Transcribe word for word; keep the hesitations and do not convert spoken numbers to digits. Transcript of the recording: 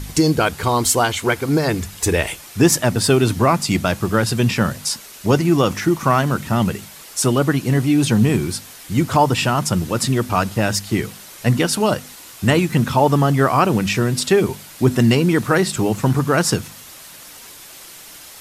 LinkedIn.com slash recommend today. This episode is brought to you by Progressive Insurance. Whether you love true crime or comedy, celebrity interviews or news, you call the shots on what's in your podcast queue. And guess what? Now you can call them on your auto insurance too with the Name Your Price tool from Progressive.